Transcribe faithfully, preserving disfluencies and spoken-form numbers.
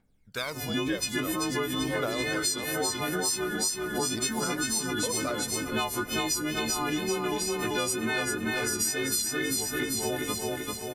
Dazzling gemstones, dial hair soap. Need it fast? Most items do.